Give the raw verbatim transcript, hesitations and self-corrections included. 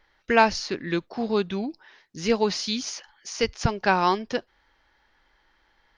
Place Le Courredou, zéro six, sept cent quarante